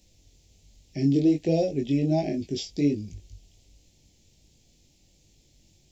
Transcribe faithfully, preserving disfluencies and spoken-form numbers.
Angelica, Regina, and Christine.